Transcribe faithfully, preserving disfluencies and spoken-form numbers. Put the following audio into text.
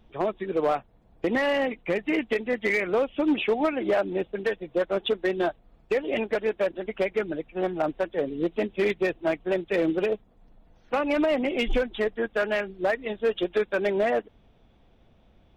정식으로 Then, Kazi tended to lose some sugar, yeah, misunderstood that also been still encouraged that the Kaka American Lancet, you can see this Macklin to embrace. Some issue to turn life into turning head.